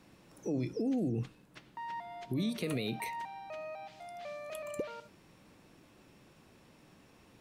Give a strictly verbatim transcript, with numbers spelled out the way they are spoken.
Ooh, ooh. We can make